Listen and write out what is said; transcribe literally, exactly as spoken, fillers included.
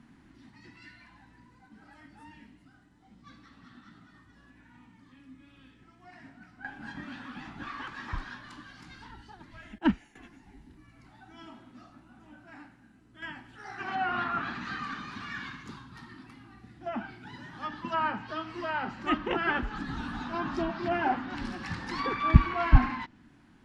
I'm blessed. I'm blessed. I'm so blessed. I'm blessed.